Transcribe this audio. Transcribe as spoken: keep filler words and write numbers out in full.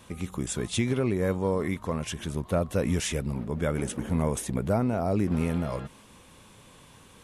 Neki koji su već igrali, evo i konačnih rezultata, još jednom objavili smo ih u Novostima dana, ali nije na odmah.